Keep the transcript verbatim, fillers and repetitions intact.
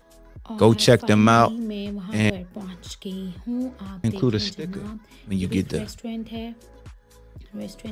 Go check them out and include a sticker when you get there.